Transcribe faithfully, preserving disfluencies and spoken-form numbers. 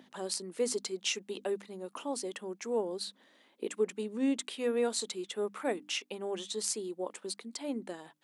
The person visited should be opening a closet or drawers. It would be rude curiosity to approach in order to see what was contained there.